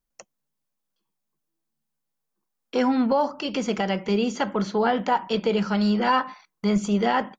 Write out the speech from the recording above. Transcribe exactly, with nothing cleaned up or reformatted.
Es un bosque que se caracteriza por su alta heterogeneidad, densidad